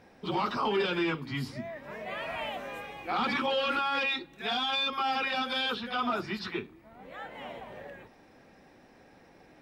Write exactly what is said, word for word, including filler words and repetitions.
Wakauya M D C. Ati kuonai nyaya mari yanga yasvika Mazitye.